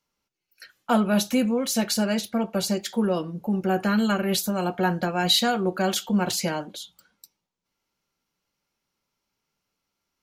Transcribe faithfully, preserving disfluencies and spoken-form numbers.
Al vestíbul s'accedeix pel passeig Colom, completant la resta de la planta baixa locals comercials.